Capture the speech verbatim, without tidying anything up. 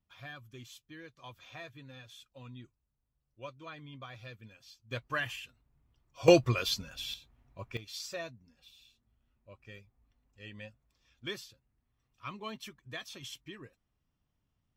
have the spirit of heaviness on you. What do I mean by heaviness? Depression, hopelessness, okay, sadness, okay, amen. Listen, I'm going to, that's a spirit.